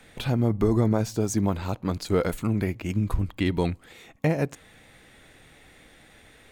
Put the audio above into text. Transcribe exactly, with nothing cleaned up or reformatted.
Hortheimer Bürgermeister Simon Hartmann zur Eröffnung der Gegenkundgebung. Er